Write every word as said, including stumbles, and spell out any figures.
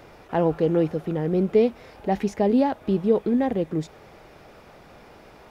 algo que no hizo finalmente, la Fiscalía pidió una reclusión